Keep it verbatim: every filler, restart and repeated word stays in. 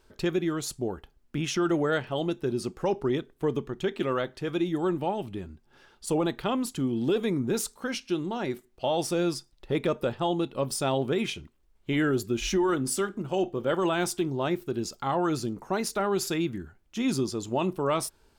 activity or a sport. Be sure to wear a helmet that is appropriate for the particular activity you're involved in. So when it comes to living this Christian life, Paul says, take up the helmet of salvation. Here is the sure and certain hope of everlasting life that is ours in Christ our Savior. Jesus has won for us